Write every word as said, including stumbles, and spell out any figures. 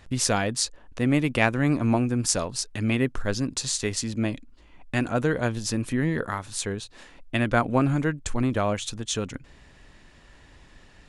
Besides, they made a gathering among themselves and made a present to Stacy's mate and other of his inferior officers, and about one hundred twenty dollars to the children.